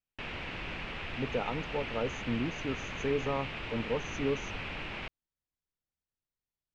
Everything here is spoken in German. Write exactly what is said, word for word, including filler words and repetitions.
Mit der Antwort reisten Lucius Caesar und Roscius